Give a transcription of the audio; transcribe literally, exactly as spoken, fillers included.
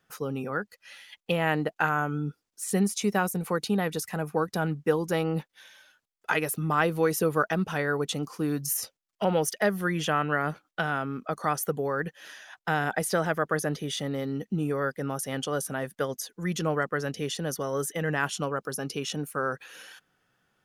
Buffalo, New York. And um, since two thousand fourteen, I've just kind of worked on building, I guess, my voiceover empire, which includes almost every genre um, across the board. Uh, I still have representation in New York and Los Angeles, and I've built regional representation as well as international representation for